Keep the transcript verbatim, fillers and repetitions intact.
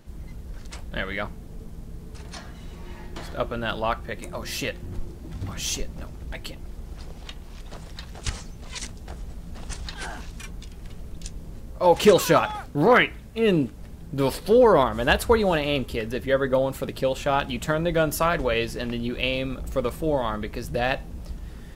There we go. Just up in that lock picking. Oh shit. Oh shit. No, I can't. Oh, kill shot. Right in the forearm. And that's where you want to aim, kids. If you're ever going for the kill shot, you turn the gun sideways and then you aim for the forearm, because that